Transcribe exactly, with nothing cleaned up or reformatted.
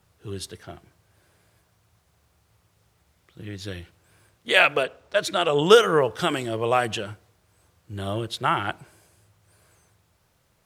who is to come. So you say, yeah, but that's not a literal coming of Elijah. No, it's not.